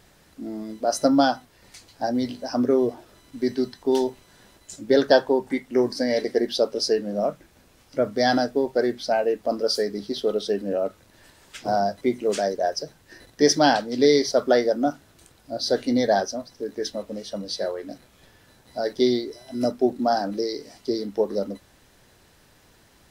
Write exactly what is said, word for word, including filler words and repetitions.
वास्तवमा हामी हाम्रो विद्युतको बेलुकाको पिक लोड चाहिँ अहिले करिब सत्र सय मेगावाट र बिहानको करिब साढे पन्ध्र सयदेखि सोह्र सय मेगावाट पिक लोड आइरहेछ। त्यसमा हामीले सप्लाई गर्न सकि नै रहेछौँ, त्यसमा कुनै समस्या होइन। केही नपुगमा हामीले केही इम्पोर्ट गर्नु